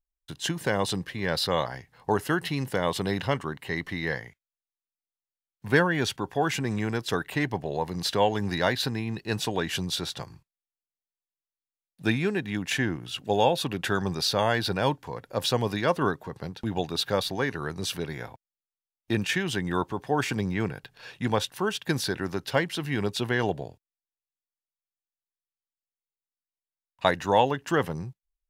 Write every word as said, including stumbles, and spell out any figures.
to two thousand P S I or thirteen thousand eight hundred K P A. Various proportioning units are capable of installing the Icynene insulation system. The unit you choose will also determine the size and output of some of the other equipment we will discuss later in this video. In choosing your proportioning unit, you must first consider the types of units available: hydraulic-driven,